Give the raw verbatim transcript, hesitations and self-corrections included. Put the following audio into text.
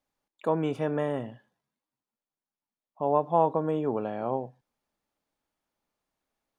ก็มีแค่แม่ เพราะว่าพ่อก็ไม่อยู่แล้ว